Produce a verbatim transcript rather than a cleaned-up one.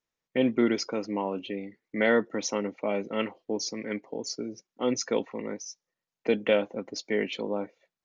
In Buddhist cosmology, Mara personifies unwholesome impulses, unskillfulness, the death of the spiritual life.